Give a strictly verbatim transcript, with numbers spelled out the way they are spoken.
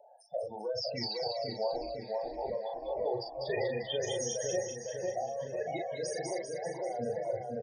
Rescue, rescue, one, one, one, one.